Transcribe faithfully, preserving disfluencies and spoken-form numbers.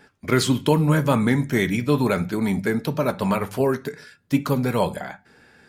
resultó nuevamente herido durante un intento para tomar Fort Ticonderoga.